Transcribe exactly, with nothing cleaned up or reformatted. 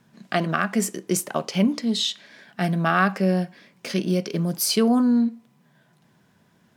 Eine Marke ist, ist authentisch, eine Marke kreiert Emotionen.